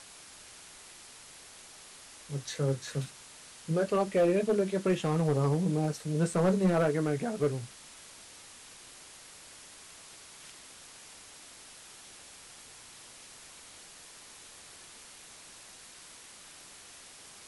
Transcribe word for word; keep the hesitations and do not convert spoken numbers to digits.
अच्छा अच्छा। मैं थोड़ा कैरियर को लेके परेशान हो रहा हूँ। मैं मुझे समझ नहीं आ रहा कि मैं क्या करूँ।